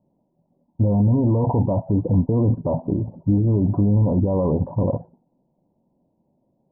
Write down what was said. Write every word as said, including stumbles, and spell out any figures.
There are many local buses and village buses, usually green or yellow in color.